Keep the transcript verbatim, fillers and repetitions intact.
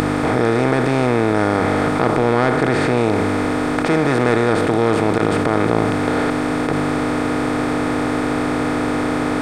δηλαδή με την απομάκρυση την της μερίδας του κόσμου τέλος πάντων.